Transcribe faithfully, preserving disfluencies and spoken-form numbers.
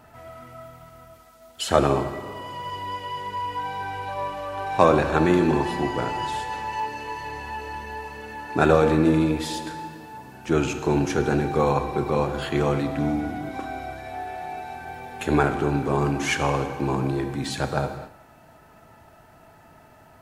سلام. حال همه ما خوب است. ملالی نیست جز گم شدن گاه به گاه خیالی دور که مردم به آن شادمانی بی سبب